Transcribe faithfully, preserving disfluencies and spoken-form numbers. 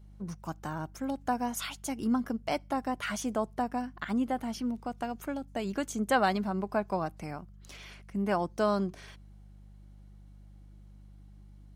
묶었다가 풀렀다가 살짝 이만큼 뺐다가 다시 넣었다가 아니다 다시 묶었다가 풀렀다. 이거 진짜 많이 반복할 것 같아요. 근데 어떤